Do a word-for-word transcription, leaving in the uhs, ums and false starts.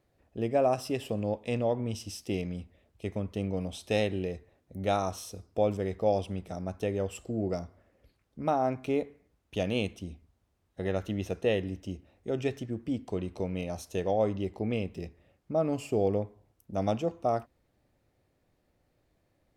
Le galassie sono enormi sistemi che contengono stelle, gas, polvere cosmica, materia oscura, ma anche pianeti, relativi satelliti e oggetti più piccoli come asteroidi e comete, ma non solo. La maggior parte